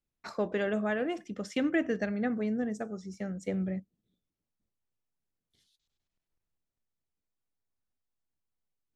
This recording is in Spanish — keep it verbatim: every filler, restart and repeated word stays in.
bajo, pero los varones, tipo, siempre te terminan poniendo en esa posición, siempre.